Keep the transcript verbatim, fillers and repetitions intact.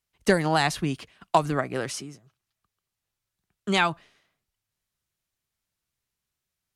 during the last week of the regular season. Now,